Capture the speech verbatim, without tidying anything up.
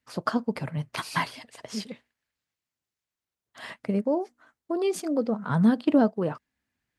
약속하고 결혼했단 말이야 사실. 그리고 혼인 신고도 안 하기로 하고 약